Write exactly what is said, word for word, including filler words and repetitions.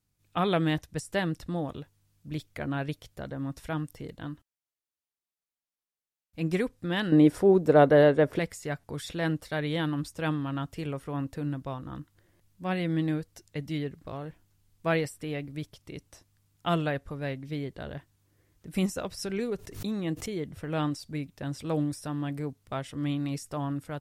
Alla med ett bestämt mål, blickarna riktade mot framtiden. En grupp män i fodrade reflexjackor släntrar igenom strömmarna till och från tunnelbanan. Varje minut är dyrbar, varje steg viktigt. Alla är på väg vidare. Det finns absolut ingen tid för landsbygdens långsamma gubbar som är inne i stan för att